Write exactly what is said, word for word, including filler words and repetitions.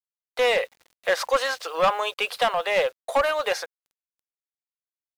で少しずつ上向いてきたので、これをですね